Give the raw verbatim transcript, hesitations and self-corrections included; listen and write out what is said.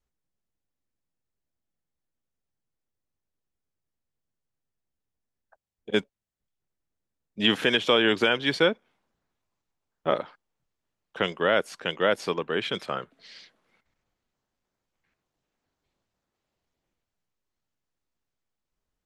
It, you finished all your exams, you said? Oh, congrats, congrats, celebration time.